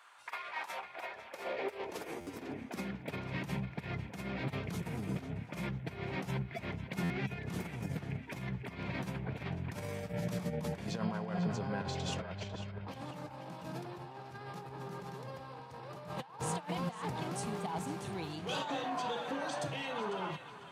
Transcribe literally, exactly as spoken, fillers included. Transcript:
These are my weapons of mass destruction. Started back in two thousand three. Welcome to the first annual